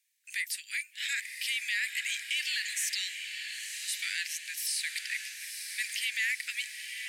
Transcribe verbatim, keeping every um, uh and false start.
begge to, ikke? Har, kan I mærke, at I et eller andet sted, nu spørger jeg lidt søgt, ikke? Men kan I mærke, om I